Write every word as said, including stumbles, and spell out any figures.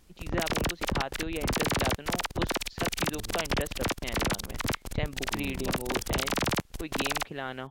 चीज़ें आप उनको सिखाते हो या इंटरेस्ट दिलाते हो ना, उस सब चीज़ों का इंटरेस्ट रखते हैं दिमाग में, चाहे बुक रीडिंग हो, चाहे कोई गेम खिलाना